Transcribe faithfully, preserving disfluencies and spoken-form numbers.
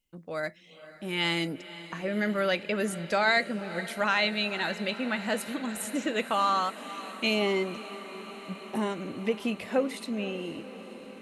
Before, and I remember, like, it was dark and we were driving and I was making my husband listen to the call, and, um, Vicky coached me